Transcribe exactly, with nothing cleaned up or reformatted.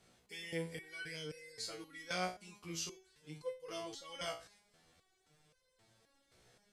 en, en el área de salubridad, incluso incorporamos ahora